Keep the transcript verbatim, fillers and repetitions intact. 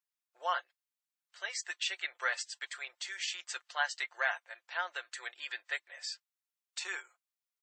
one. Place the chicken breasts between two sheets of plastic wrap and pound them to an even thickness. two.